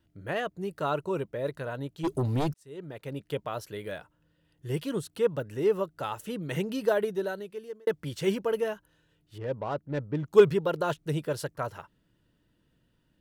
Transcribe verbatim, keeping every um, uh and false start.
मैं अपनी कार को रिपेयर कराने की उम्मीद से मैकेनिक के पास ले गया, लेकिन उसके बदले वह काफी महंगी गाड़ी दिलाने के लिए मेरे पीछे ही पड़ गया। यह बात मैं बिलकुल भी बर्दाश्त नहीं कर सकता था।